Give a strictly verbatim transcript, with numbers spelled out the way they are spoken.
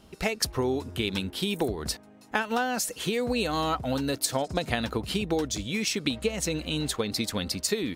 Apex Pro gaming keyboard. At last, here we are on the top mechanical keyboards you should be getting in twenty twenty-two.